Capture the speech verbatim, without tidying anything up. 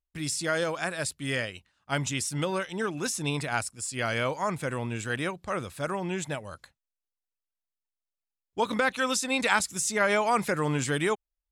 Deputy C I O at S B A. I'm Jason Miller, and you're listening to Ask the C I O on Federal News Radio, part of the Federal News Network. Welcome back. You're listening to Ask the C I O on Federal News Radio.